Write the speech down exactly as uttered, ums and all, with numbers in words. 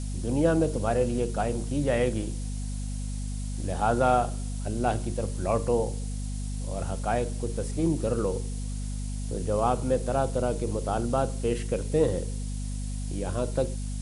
दुनिया में तुम्हारे लिए कायम की जाएगी, लिहाजा अल्लाह की तरफ लौटो और हक़ाइक़ को तस्लीम कर लो। तो जवाब में तरह तरह के मुतालबात पेश करते हैं, यहाँ तक